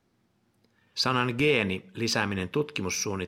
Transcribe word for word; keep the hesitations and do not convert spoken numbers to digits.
Sanan geeni lisääminen tutkimussuunnitelmaan